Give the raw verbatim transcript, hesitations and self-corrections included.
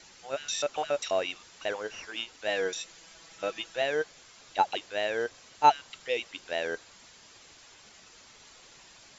Once upon a time, there were three bears. A big bear, a big bear, and a baby bear.